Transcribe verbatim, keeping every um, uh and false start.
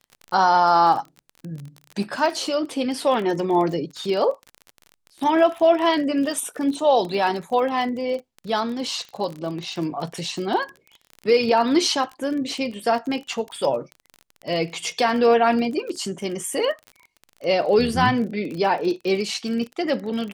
Aa, birkaç yıl tenis oynadım orada, iki yıl. Sonra forehand'imde sıkıntı oldu. Yani forehand'i yanlış kodlamışım atışını ve yanlış yaptığın bir şeyi düzeltmek çok zor. Ee, küçükken de öğrenmediğim için tenisi, e, o Hı hı. yüzden bü- ya e- erişkinlikte de bunu